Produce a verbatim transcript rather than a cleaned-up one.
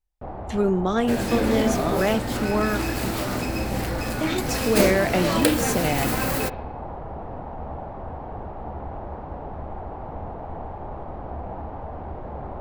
through mindfulness, breath work. That's where, as you said,